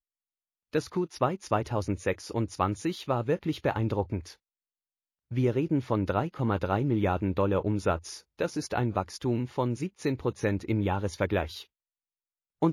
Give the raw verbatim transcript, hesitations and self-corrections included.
Das Q zwei zweitausendsechsundzwanzig war wirklich beeindruckend. Wir reden von drei Komma drei Milliarden Dollar Umsatz, das ist ein Wachstum von siebzehn Prozent im Jahresvergleich.